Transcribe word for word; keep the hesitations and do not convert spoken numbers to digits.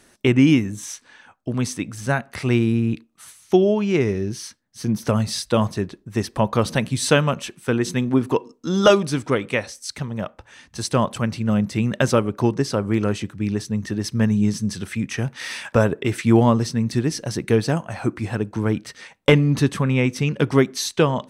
It is almost exactly four years since I started this podcast. Thank you so much for listening. We've got loads of great guests coming up to start twenty nineteen. As I record this, I realise you could be listening to this many years into the future. But if you are listening to this as it goes out, I hope you had a great end to twenty eighteen, a great start